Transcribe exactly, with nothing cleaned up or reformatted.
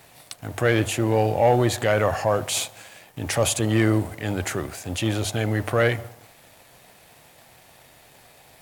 And pray that you will always guide our hearts in trusting you in the truth. In Jesus' name we pray.